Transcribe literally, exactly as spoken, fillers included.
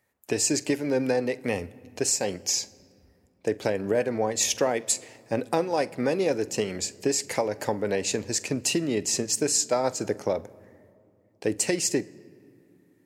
This has given them their nickname, the Saints. They play in red and white stripes, and unlike many other teams, this colour combination has continued since the start of the club. They tasted